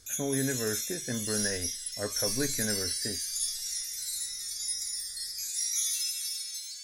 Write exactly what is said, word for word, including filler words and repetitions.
National universities in Brunei are public universities.